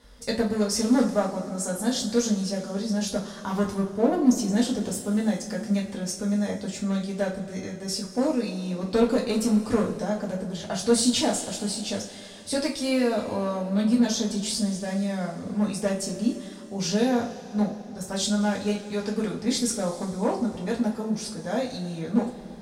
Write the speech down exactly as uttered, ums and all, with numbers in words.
Это было все равно два года назад, знаешь, тоже нельзя говорить, знаешь, что, а вот вы помните, знаешь, вот это вспоминать, как некоторые вспоминают очень многие даты до, до сих пор, и вот только этим кроют, да, когда ты говоришь, а что сейчас, а что сейчас? Все-таки э, многие наши отечественные издания, ну, издатели уже, ну, достаточно на, я, я это говорю, вот видишь, ты сказала Хобби Ворлд, например, на Калужской, да, и, ну,